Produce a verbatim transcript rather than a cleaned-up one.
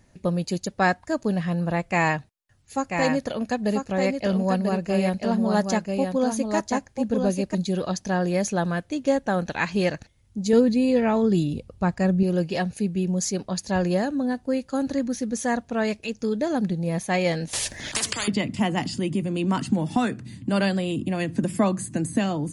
pemicu cepat kepunahan mereka. Fakta ini terungkap dari Fakta proyek ilmuwan warga yang telah melacak populasi katak di berbagai penjuru Australia selama tiga tahun terakhir. Jody Rowley, pakar biologi amfibi Museum Australia, mengakui kontribusi besar proyek itu dalam dunia sains. This project has actually given me much more hope, not only, you know, for the frogs themselves,